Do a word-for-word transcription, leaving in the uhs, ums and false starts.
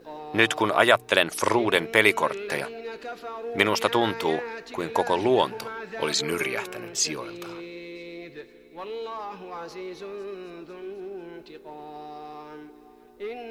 Nyt kun ajattelen Fruden pelikortteja, minusta tuntuu, kuin koko luonto olisi nyrjähtänyt sijoiltaan.